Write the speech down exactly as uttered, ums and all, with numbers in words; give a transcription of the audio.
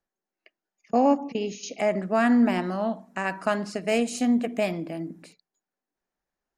Four fish and one mammal are conservation dependent.